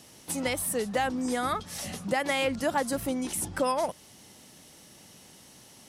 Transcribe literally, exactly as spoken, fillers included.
Inès d'Amiens, d'Anaël de Radio Phoenix Caen.